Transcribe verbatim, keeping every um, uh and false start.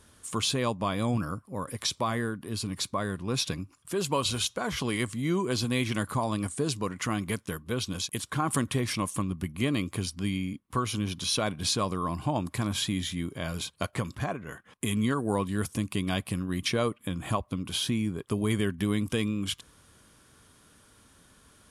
for sale by owner or expired is an expired listing. F S B Os, especially if you as an agent are calling a F S B O to try and get their business, it's confrontational from the beginning because the person who's decided to sell their own home kind of sees you as a competitor. In your world, you're thinking I can reach out and help them to see that the way they're doing things